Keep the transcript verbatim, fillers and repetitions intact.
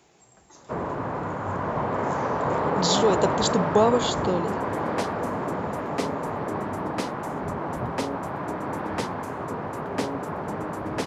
джой так ты что баба что ли